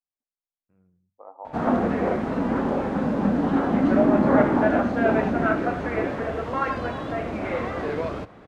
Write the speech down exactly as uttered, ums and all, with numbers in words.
Và họ